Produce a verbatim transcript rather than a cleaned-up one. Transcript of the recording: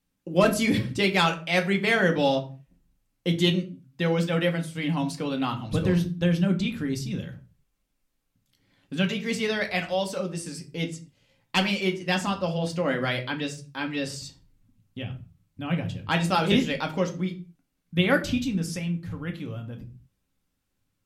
once you take out every variable, it didn't. There was no difference between homeschooled and non-homeschooled. But there's there's no decrease either. There's no decrease either, and also this is it's. I mean, it's that's not the whole story, right? I'm just I'm just. Yeah. No, I got you. I just thought it was it interesting. Is, of course, we they are teaching the same curriculum that